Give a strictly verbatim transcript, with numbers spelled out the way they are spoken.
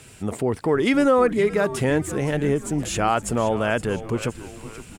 in the fourth quarter. Even though it, it got tense, they had to hit some shots and all that to push up